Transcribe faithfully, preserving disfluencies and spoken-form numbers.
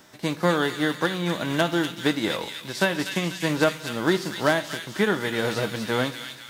King Carter right here, bringing you another video. Decided to change things up from the recent rash of computer videos I've been doing.